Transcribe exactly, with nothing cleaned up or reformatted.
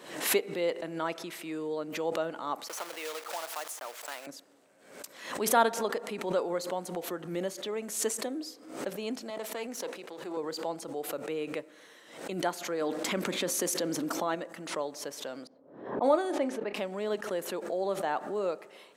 Fitbit and Nike Fuel and Jawbone Up, so some of the early quantified self things. We started to look at people that were responsible for administering systems of the Internet of Things, so people who were responsible for big industrial temperature systems and climate-controlled systems. And one of the things that became really clear through all of that work